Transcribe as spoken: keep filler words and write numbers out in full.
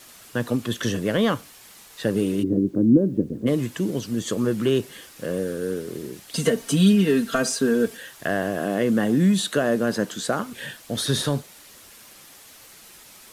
Parce que j'avais rien. J'avais pas de meubles, j'avais rien du tout. On se me surmeublait euh, petit à petit, euh, grâce euh, à Emmaüs, grâce à tout ça. On se sent